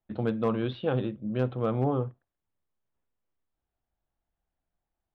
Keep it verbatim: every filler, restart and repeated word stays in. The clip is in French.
est tombé dedans lui aussi, hein, il est bien tombé amoureux.